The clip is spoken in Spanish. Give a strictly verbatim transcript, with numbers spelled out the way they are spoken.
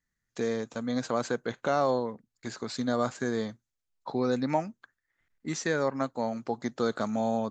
Te- también es a base de pescado, que se cocina a base de jugo de limón y se adorna con un poquito de camote